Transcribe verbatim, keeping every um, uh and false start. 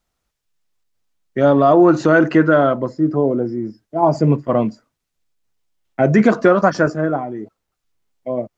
يلا أول سؤال كده بسيط هو لذيذ، إيه عاصمة فرنسا؟ هديك اختيارات عشان أسهل عليك. اه